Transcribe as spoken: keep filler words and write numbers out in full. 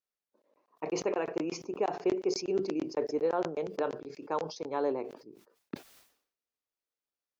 Aquesta característica ha fet que siguin utilitzats generalment per amplificar un senyal elèctric.